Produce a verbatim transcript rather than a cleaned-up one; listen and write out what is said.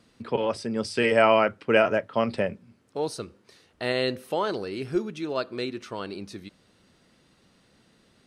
course, and you'll see how I put out that content. Awesome. And finally, who would you like me to try and interview?